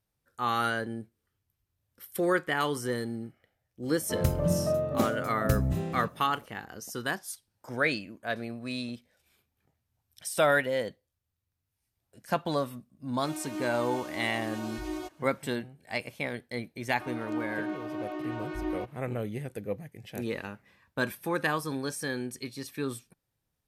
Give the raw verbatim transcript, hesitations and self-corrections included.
on four thousand listens on our our podcast. So that's great. I mean, we started a couple of months ago, and we're up to, I can't exactly remember where. I think it was about three months ago. I don't know. You have to go back and check. Yeah. But four thousand listens, it just feels